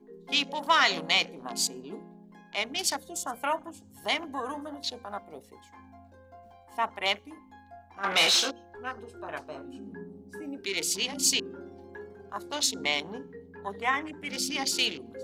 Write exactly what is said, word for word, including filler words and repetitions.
και υποβάλλουν αίτημα ασύλου, εμείς αυτούς τους ανθρώπους δεν μπορούμε να τους επαναπροωθήσουμε. Θα πρέπει αμέσως να τους παραπέμψουμε στην υπηρεσία ασύλου. Αυτό σημαίνει ότι αν η υπηρεσία ασύλου